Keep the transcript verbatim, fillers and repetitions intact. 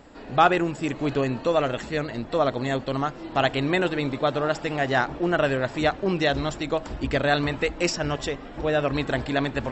Va a haber un circuito en toda la región, en toda la comunidad autónoma, para que en menos de veinticuatro horas tenga ya una radiografía, un diagnóstico y que realmente esa noche pueda dormir tranquilamente.